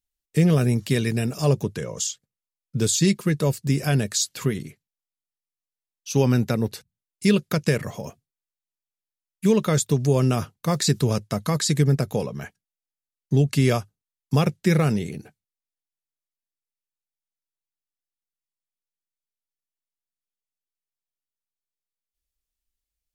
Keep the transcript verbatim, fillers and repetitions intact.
Englanninkielinen alkuteos The Secret of the Annex Tree. Suomentanut Ilkka Terho. Julkaistu vuonna kaksituhattakaksikymmentäkolme. Lukija Martti Raniin.